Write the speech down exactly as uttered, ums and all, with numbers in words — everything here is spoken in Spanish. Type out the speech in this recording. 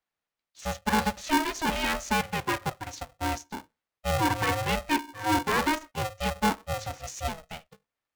Sus producciones solían ser de bajo presupuesto y normalmente rodadas en tiempo insuficiente.